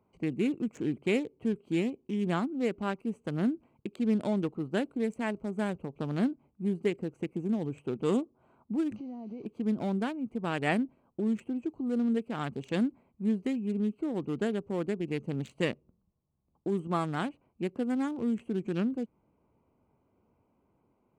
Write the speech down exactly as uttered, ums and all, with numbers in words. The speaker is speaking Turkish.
Dediği üç ülke Türkiye, İran ve Pakistan'ın iki bin on dokuzda küresel pazar toplamının yüzde kırk sekizini oluşturduğu, bu ülkelerde iki bin ondan itibaren uyuşturucu kullanımındaki artışın yüzde yirmi iki olduğu da raporda belirtilmişti. Uzmanlar, yakalanan uyuşturucunun